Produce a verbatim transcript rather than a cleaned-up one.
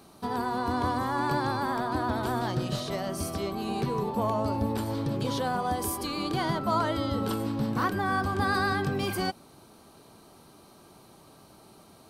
Ни счастье, ни любовь, ни жалость и не боль. Одна луна метет.